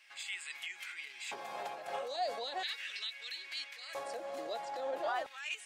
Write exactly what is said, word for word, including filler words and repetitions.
She is a new creation. Wait, what happened? Like, what do you mean, God? What's going on? My license